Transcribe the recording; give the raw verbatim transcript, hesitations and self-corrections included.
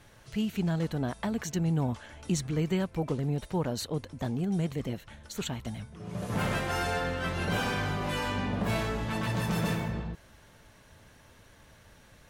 P-финалето на Алекс де Мино избледеа поголемиот пораз од Данил Медведев. Слушајте не.